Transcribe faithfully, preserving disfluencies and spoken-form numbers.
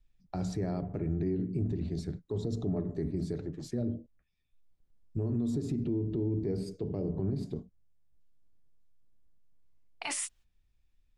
hacia aprender inteligencia, cosas como inteligencia artificial. No, no sé si tú, tú te has topado con esto. Es